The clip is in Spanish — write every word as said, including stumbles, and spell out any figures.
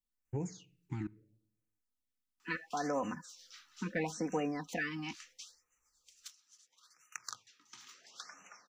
¿Vos? Las palomas, porque las cigüeñas traen